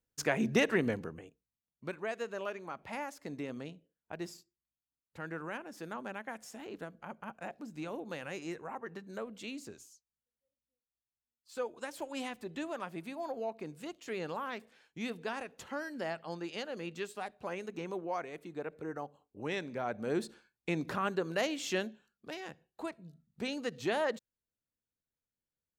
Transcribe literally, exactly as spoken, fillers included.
this guy, he did remember me. But rather than letting my past condemn me, I just turned it around and said, no, man, I got saved. I, I, I, that was the old man. I, it, Robert didn't know Jesus. So that's what we have to do in life. If you want to walk in victory in life, you've got to turn that on the enemy, just like playing the game of what if. You've got to put it on when God moves. In condemnation, man, quit being the judge.